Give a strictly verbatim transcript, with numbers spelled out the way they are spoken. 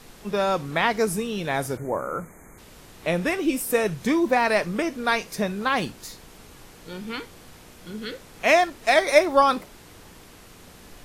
the magazine, as it were. And then he said, do that at midnight tonight. Mm-hmm. Mm-hmm. And Aaron